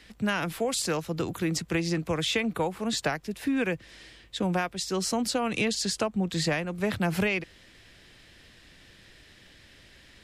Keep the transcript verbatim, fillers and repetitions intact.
Na een voorstel van de Oekraïense president Poroshenko voor een staakt het vuren. Zo'n wapenstilstand zou een eerste stap moeten zijn op weg naar vrede.